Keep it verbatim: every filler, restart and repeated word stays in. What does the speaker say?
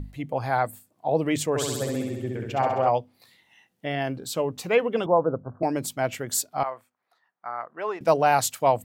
people have all the resources they need to do their job well. And so today we're going to go over the performance metrics of uh, really the last twelve